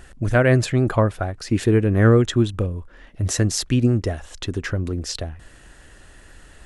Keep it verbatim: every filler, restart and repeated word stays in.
Without answering Carfax, he fitted an arrow to his bow and sent speeding death to the trembling stag.